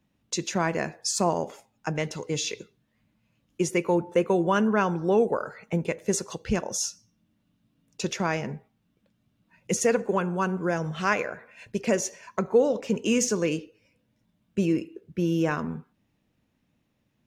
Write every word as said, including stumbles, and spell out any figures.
to try to solve a mental issue is they go they go one realm lower and get physical pills to try and, instead of going one realm higher, because a goal can easily be be um,